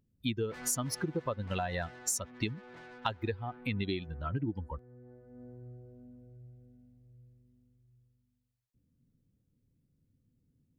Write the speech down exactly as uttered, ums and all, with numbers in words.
ഇത് സംസ്കൃത പദങ്ങളായ സത്യം, അഗ്രഹ എന്നിവയിൽ നിന്നാണ് രൂപം കൊണ്ടത്.